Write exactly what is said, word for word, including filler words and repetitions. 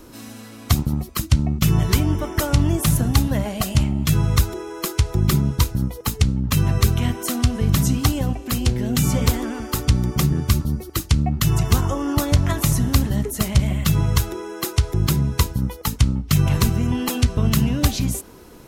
脸不講呢審美，